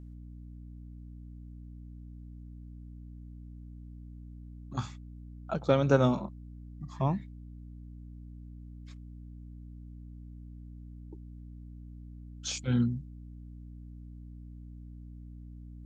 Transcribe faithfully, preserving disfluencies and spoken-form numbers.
Actualmente no. Ajá. Sí.